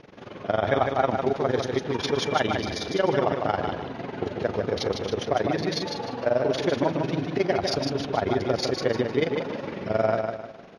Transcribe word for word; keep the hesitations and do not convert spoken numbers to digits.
uh, relatar um pouco a respeito dos seus países. E ao relatar o que aconteceu nos seus países, uh, os fenômenos de integração dos países da C P L P, uh,